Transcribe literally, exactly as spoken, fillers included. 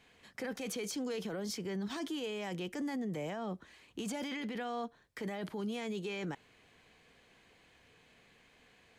그렇게 제 친구의 결혼식은 화기애애하게 끝났는데요. 이 자리를 빌어 그날 본의 아니게